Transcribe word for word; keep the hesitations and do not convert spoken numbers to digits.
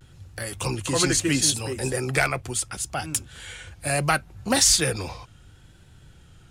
uh, communication, communication space, space. No, and then Ghana Post as part. Mm. Uh, but Mestre no,